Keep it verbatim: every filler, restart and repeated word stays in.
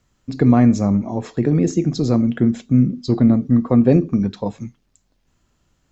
und gemeinsam auf regelmäßigen Zusammenkünften, sogenannten Konventen, getroffen.